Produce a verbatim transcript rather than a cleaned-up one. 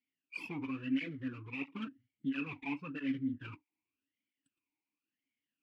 Sobre l'anell de la dreta hi ha la casa de l'ermità.